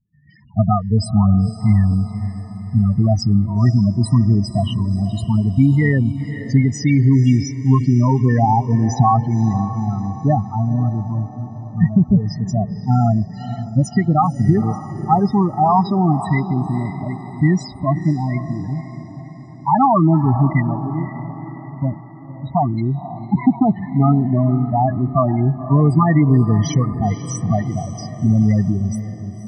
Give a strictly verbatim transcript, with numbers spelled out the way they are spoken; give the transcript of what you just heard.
about this one and, you know, the rest of them are working, but this one's really special, and I just wanted to be here and so you can see who he's looking over at when he's talking, and um, yeah, I wanted to what's up. Um, let's kick it off. This, I just want. I also want to take into it, like, this fucking idea. I don't remember who came up with it, but it's probably you. knowing, knowing that, it's probably you. Well, it was my idea to do those short bikes, bike guys. You know, the idea was